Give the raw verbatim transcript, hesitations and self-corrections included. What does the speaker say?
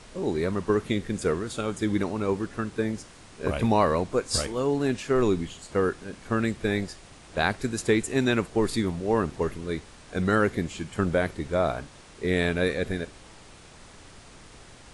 slowly. I'm a Burkean conservative, so I would say we don't want to overturn things uh, right. tomorrow, but right. slowly and surely we should start uh, turning things back to the states. And then, of course, even more importantly, Americans should turn back to God. And I, I think that